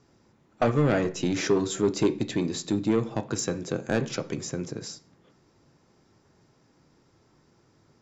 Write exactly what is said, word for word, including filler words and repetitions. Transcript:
A variety shows rotate between the studio, hawker center, and shopping centers.